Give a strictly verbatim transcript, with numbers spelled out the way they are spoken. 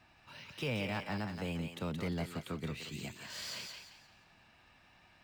che era all'avvento della fotografia.